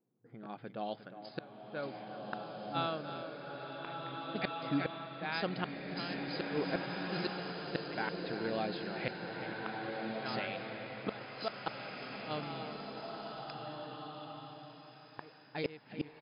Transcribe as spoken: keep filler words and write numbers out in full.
off a dolphin. So, so um, I think I do that sometimes. So I back to realize, you know, hey, insane. But, but um, I, I